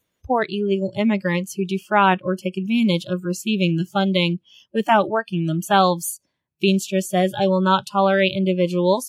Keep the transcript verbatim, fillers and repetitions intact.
poor illegal immigrants who defraud or take advantage of receiving the funding without working themselves. Veenstra says, I will not tolerate individuals